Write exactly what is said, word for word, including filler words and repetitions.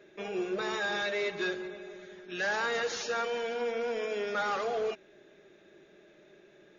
مارد لا يسمعون